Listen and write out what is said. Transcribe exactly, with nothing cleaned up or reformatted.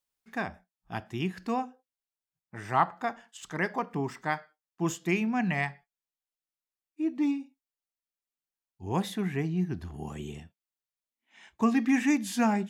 А ти хто? Жабка-скрекотушка. Пусти й мене. Іди. Ось уже їх двоє. Коли біжить зайчик,